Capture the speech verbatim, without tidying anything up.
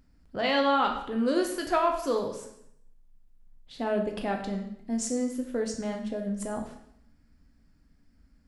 "Lay aloft, and loose the topsails!" shouted the captain, as soon as the first man showed himself.